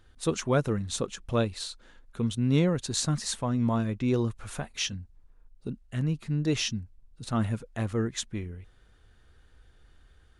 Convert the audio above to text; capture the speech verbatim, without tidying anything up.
Such weather in such a place comes nearer to satisfying my ideal of perfection than any condition that I have ever experienced.